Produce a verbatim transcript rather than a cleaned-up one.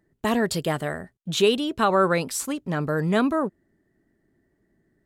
better together. J D Power ranks Sleep Number number